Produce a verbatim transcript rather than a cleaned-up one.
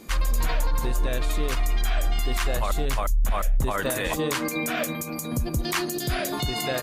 This that shit. This that shit. This that shit. This that